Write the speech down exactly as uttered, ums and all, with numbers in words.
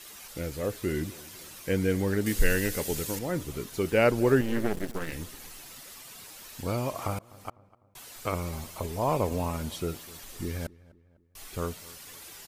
as our food, and then we're going to be pairing a couple different wines with it. So, Dad, what are you going to be bringing? Well, I, I, uh, a lot of wines that you have, Turk,